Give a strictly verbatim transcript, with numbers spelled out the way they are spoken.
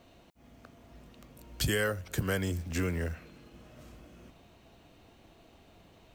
Pierre Kameni Junior